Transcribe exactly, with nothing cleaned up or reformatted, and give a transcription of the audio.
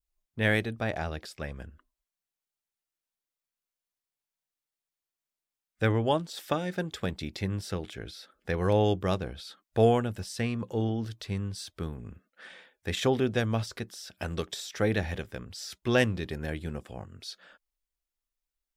Narrated by Alex Lehman. There were once five and twenty tin soldiers. They were all brothers, born of the same old tin spoon. They shouldered their muskets and looked straight ahead of them, splendid in their uniforms.